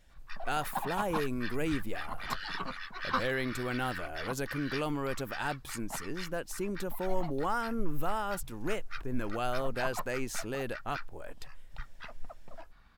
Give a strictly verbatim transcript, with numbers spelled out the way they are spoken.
A flying graveyard, appearing to another as a conglomerate of absences that seemed to form one vast rip in the world as they slid upward.